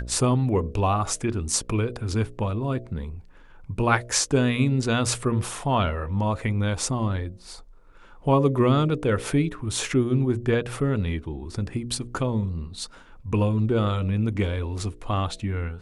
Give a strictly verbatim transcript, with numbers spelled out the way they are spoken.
Some were blasted and split as if by lightning, black stains as from fire marking their sides, while the ground at their feet was strewn with dead fir needles and heaps of cones, blown down in the gales of past years.